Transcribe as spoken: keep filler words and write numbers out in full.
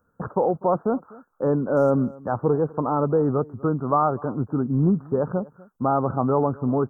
Even oppassen. En um, ja, voor de rest van A naar B, wat de punten waren, kan ik natuurlijk niet zeggen. Maar we gaan wel langs de mooiste